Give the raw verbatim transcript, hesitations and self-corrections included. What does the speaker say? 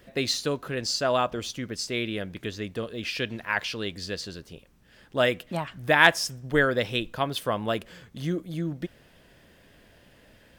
they still couldn't sell out their stupid stadium because they don't they shouldn't actually exist as a team. Like yeah. that's where the hate comes from. Like you you be-